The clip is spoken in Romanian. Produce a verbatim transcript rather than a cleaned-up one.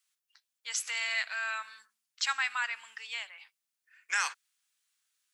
Este um, cea mai mare mângâiere. Now,